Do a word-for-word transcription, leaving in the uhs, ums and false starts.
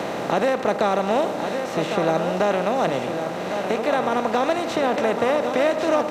అదే ప్రకారము శిష్యులందరూ అని. ఇక్కడ మనం గమనించినట్లయితే పేతురు